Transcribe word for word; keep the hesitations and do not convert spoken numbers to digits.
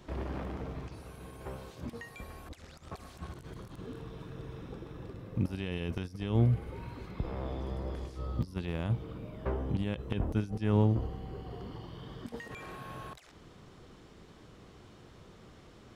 Зря я это сделал. Зря я это сделал.